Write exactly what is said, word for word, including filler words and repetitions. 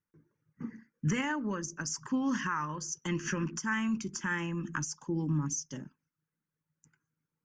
There was a schoolhouse and from time to time a schoolmaster.